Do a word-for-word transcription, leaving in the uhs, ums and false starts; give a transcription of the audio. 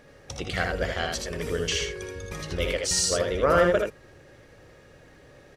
the Cat, the Hat, and the Grinch to make it slightly rhyme, but